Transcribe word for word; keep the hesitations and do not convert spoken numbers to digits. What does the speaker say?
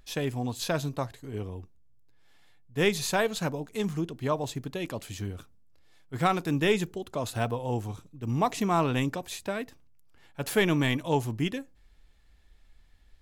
zevenhonderdzesentachtig euro. Deze cijfers hebben ook invloed op jou als hypotheekadviseur. We gaan het in deze podcast hebben over de maximale leencapaciteit, het fenomeen overbieden